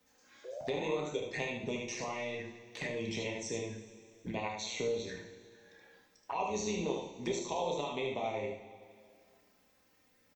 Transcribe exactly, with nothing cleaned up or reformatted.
Then we went to the pen, Blake Treinen, Kenley Jansen, Max Scherzer. Obviously, you know, this call was not made by